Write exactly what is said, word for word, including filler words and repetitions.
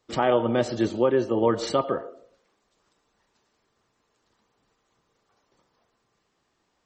The title of the message is, What is the Lord's Supper?